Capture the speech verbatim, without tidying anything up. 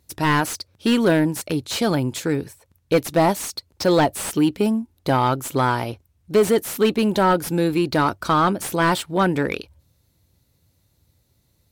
past, he learns a chilling truth. It's best to let sleeping dogs lie. Visit sleeping dogs movie dot com slash Wondery.